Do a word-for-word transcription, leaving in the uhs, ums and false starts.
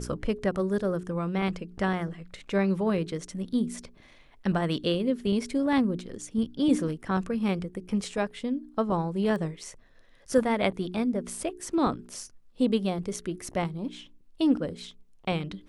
also picked up a little of the Romantic dialect during voyages to the East, and by the aid of these two languages he easily comprehended the construction of all the others, so that at the end of six months he began to speak Spanish, English, and